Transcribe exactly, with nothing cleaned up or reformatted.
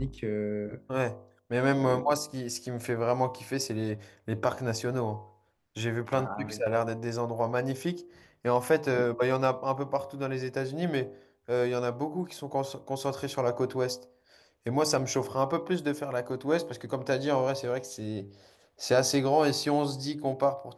Euh... Ouais, mais même euh, moi, ce qui, ce qui me fait vraiment kiffer, c'est les, les parcs nationaux, hein. J'ai vu plein de Ah trucs, oui. ça a l'air d'être des endroits magnifiques. Et en fait, euh, bah, il y en a un peu partout dans les États-Unis, mais euh, il y en a beaucoup qui sont cons- concentrés sur la côte ouest. Et moi, ça me chaufferait un peu plus de faire la côte ouest, parce que comme tu as dit, en vrai, c'est vrai que c'est c'est assez grand. Et si on se dit qu'on part pour